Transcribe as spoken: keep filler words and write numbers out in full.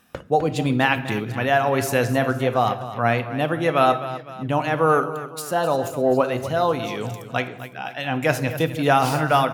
what would Jimmy Mack do? Because my dad always says, never give up, right? Never give up. Don't ever settle for what they tell you. Like, and I'm guessing a fifty dollars, one hundred dollars